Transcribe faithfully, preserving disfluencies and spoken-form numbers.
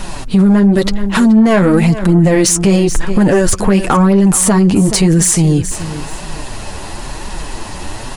He remembered how narrow had been their escape when Earthquake Island sank into the sea.